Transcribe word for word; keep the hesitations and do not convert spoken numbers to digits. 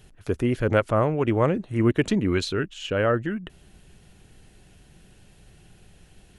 If the thief had not found what he wanted, he would continue his search, I argued.